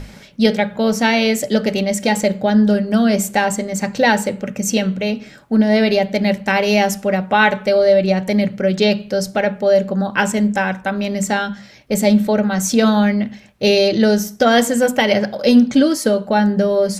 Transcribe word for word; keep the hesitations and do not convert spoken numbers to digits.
Y otra cosa es lo que tienes que hacer cuando no estás en esa clase, porque siempre uno debería tener tareas por aparte o debería tener proyectos para poder como asentar también esa, esa información, eh, los, todas esas tareas. E incluso cuando